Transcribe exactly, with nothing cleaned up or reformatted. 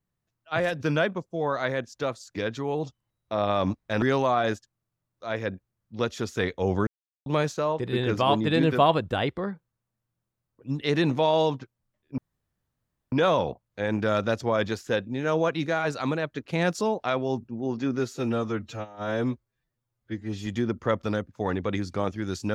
I had the night before I had stuff scheduled, um, and realized I had, let's just say, over myself. Did it involve, did it involve the, a diaper? It involved no. And uh, that's why I just said, you know what, you guys, I'm going to have to cancel. I will, we'll do this another time, because you do the prep the night before. Anybody who's gone through this knows